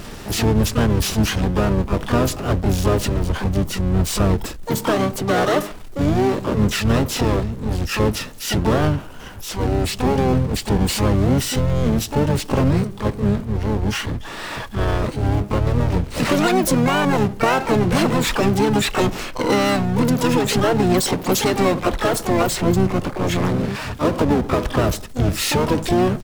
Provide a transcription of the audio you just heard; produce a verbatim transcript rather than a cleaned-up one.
Сегодня с нами слушали данный подкаст, обязательно заходите на сайт история тебя точка эр эф и начинайте изучать себя, свою историю, историю своей семьи, историю страны, как мы уже выше э, и помянули. Позвоните мамам, папам, бабушкам, дедушкам. Э, будем тоже очень рады, если после этого подкаста у вас возникло такое желание. Это был подкаст. И все-таки